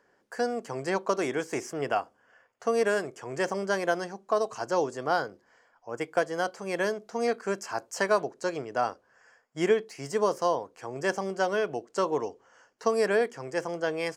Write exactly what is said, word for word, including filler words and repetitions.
큰 경제 효과도 이룰 수 있습니다. 통일은 경제 성장이라는 효과도 가져오지만 어디까지나 통일은 통일 그 자체가 목적입니다. 이를 뒤집어서 경제 성장을 목적으로 통일을 경제 성장의